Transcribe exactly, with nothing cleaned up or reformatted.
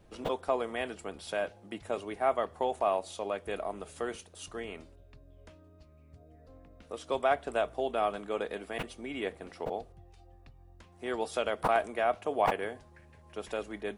There's no color management set because we have our profile selected on the first screen. Let's go back to that pull down and go to Advanced Media Control. Here we'll set our pattern gap to wider, just as we did